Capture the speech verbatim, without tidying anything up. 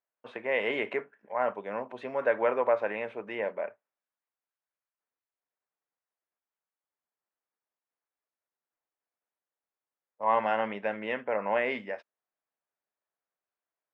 no sé qué. Ey, es que, bueno, porque no nos pusimos de acuerdo para salir en esos días, ¿vale? No, mano, a mí también, pero no, ey, ya